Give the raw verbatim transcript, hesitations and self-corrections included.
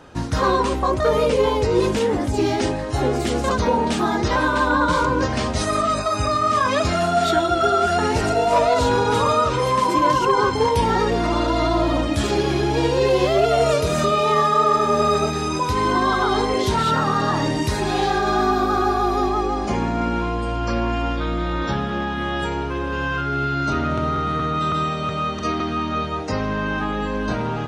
抗风队员一支箭，飞去向共产党。上个海结束，结束光荣军饷，黄山乡。